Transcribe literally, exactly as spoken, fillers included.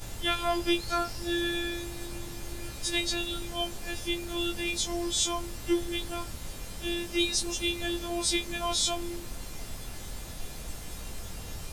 Jeg vil gerne tage tiden om at finde noget af det tål, som du mener. Dels måske med oversigt med os som